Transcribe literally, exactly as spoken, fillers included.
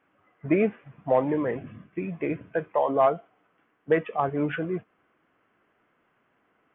These monuments predate the tollas, which are usually